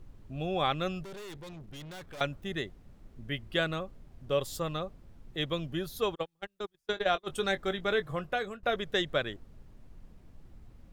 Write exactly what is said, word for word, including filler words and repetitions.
ମୁଁ ଆନନ୍ଦରେ ଏବଂ ବିନା କ୍ଳାନ୍ତିରେ ବିଜ୍ଞାନ, ଦର୍ଶନ ଏବଂ ବିଶ୍ୱ ବ୍ରହ୍ମାଣ୍ଡ ବିଷୟରେ ଆଲୋଚନା କରିବାରେ ଘଣ୍ଟା ଘଣ୍ଟା ବିତାଇପାରେ।